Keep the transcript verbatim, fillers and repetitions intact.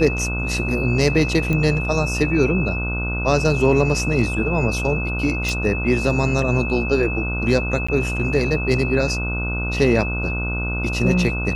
Evet, N B C filmlerini falan seviyorum da bazen zorlamasına izliyordum ama son iki işte Bir Zamanlar Anadolu'da ve bu Kuru Yapraklar Üstünde ile beni biraz şey yaptı. İçine Hı. çekti.